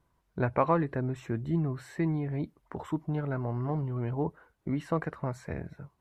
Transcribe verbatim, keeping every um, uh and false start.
La parole est à Monsieur Dino Cinieri, pour soutenir l'amendement numéro huit cent quatre-vingt-seize.